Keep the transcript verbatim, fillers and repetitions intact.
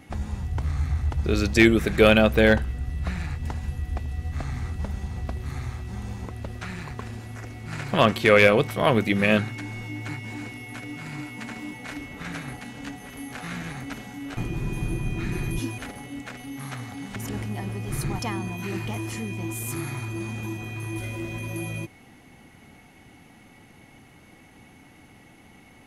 There's a dude with a gun out there. Come on, Kyoya, what's wrong with you, man? He's looking over this way. Down and we'll get through this.